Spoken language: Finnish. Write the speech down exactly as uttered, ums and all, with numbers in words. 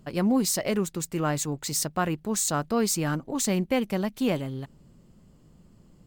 ja muissa edustustilaisuuksissa pari pussaa toisiaan usein pelkällä kielellä.